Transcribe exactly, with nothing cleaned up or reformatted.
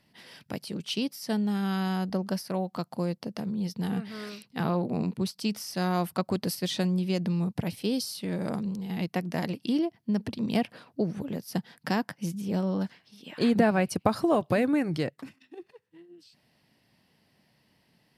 пойти учиться на долгосрок какой-то, там, не знаю, угу. пуститься в какую-то совершенно неведомую профессию и так далее. Или, например, уволиться, как сделала я. И давайте похлопаем Инге.